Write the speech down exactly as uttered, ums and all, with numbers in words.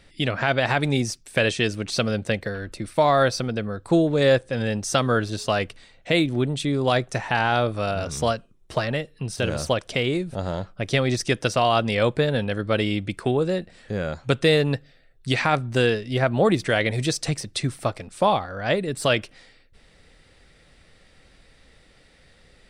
you know, have, having these fetishes, which some of them think are too far, some of them are cool with, and then some are just like, hey, wouldn't you like to have a mm. slut planet instead yeah. of a slut cave? Uh-huh. Like, can't we just get this all out in the open and everybody be cool with it? Yeah. But then you have the you have Morty's dragon who just takes it too fucking far, right? It's like,